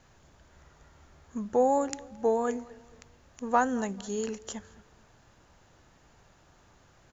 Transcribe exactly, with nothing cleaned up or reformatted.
боль боль ван на гелике